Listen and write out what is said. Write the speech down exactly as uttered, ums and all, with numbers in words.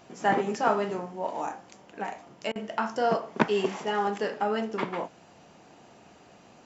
studying so I went to walk what like and after As then I wanted I went to walk